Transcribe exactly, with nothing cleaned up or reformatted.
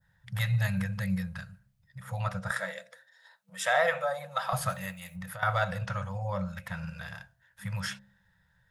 جدا جدا جدا، يعني فوق ما تتخيل. مش عارف بقى ايه اللي حصل، يعني الدفاع بقى الانتر اللي هو اللي كان فيه مشكلة.